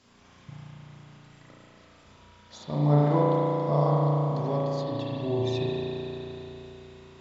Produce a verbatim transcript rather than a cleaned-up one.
самолет ан двадцать восемь.